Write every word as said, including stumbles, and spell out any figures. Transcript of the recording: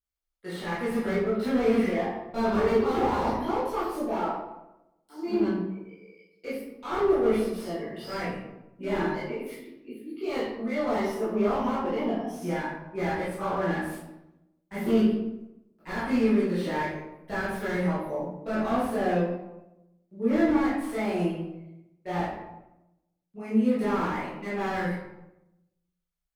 The Shack is a great book to raise, yeah. Um, I think Paul, Paul talks about, I mean, Mhm. if I'm the worst of sinners, Right. Yeah. and if if you can't realize that we all have it in us. Yeah. Yeah. It's all in us. I think after you read The Shack, that's very helpful. But also, we're not saying that when you die, no matter